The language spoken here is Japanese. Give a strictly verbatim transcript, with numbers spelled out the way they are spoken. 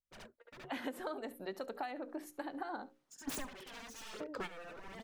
そうですね、ちょっと回復したら